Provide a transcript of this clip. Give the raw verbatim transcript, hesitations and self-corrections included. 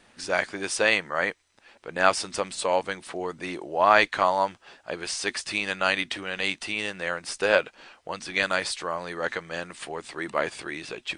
exactly the same, right? But now since I'm solving for the y column, I have a sixteen, a ninety-two, and an eighteen in there instead. Once again, I strongly recommend for three by threes that you